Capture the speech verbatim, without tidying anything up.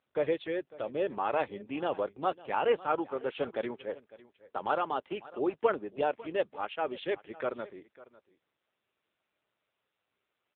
કહે છે, તમે મારા હિન્દીના વર્ગમાં ક્યારે સારું પ્રદર્શન કર્યું છે? તમારામાંથી કોઈ પણ વિદ્યાર્થીને ભાષા વિશે ફિકર નથી.